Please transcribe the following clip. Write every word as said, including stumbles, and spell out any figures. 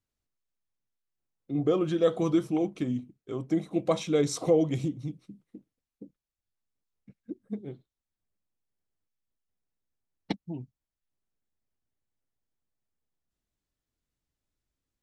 Um belo dia ele acordou e falou: Ok, eu tenho que compartilhar isso com alguém.